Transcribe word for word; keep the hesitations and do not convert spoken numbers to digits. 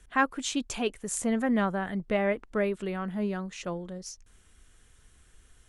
How could she take the sin of another and bear it bravely on her young shoulders?